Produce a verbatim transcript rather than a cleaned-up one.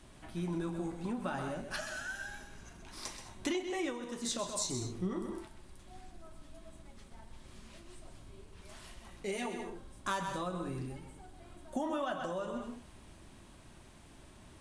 Aqui no meu corpinho vai, ó. trinta e oito esse shortinho. Hum? Eu adoro ele. Como eu adoro